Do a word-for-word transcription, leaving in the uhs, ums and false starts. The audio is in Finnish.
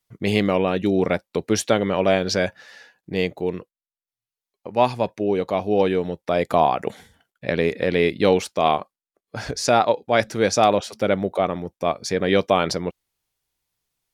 mihin me ollaan juurettu, pystytäänkö me olemaan se niin kuin vahva puu, joka huojuu, mutta ei kaadu, eli, eli joustaa sää, vaihtuvia sääolosuhteiden mukana, mutta siinä on jotain semmoista